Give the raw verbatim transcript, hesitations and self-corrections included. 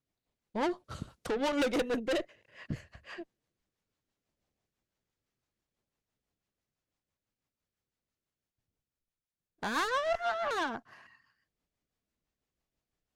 어? 더 모르겠는데? 아!